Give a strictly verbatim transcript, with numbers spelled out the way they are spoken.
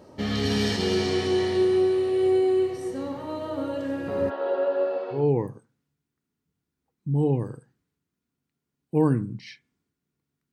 More, more, orange.